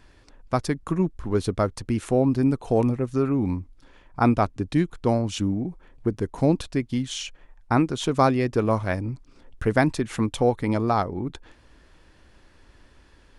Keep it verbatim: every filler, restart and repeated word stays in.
that a group was about to be formed in the corner of the room, and that the Duc d'Anjou, with the Comte de Guiche and the Chevalier de Lorraine, prevented from talking aloud,